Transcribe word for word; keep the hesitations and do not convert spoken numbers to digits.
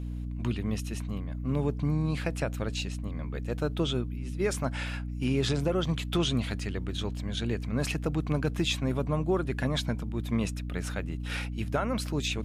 были вместе с ними. Но вот не хотят врачи с ними быть. Это тоже известно. И железнодорожники тоже не хотели быть желтыми жилетами. Но если это будет многотысячно и в одном городе, конечно, это будет вместе происходить. И в данном случае